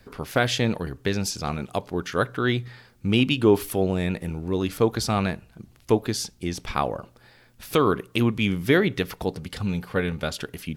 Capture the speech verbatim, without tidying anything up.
profession or your business is on an upward trajectory, maybe go full in and really focus on it. Focus is power. Third, it would be very difficult to become an accredited investor if you